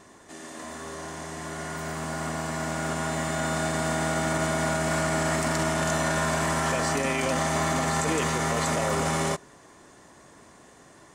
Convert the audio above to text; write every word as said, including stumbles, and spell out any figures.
Сейчас я ее навстречу поставлю.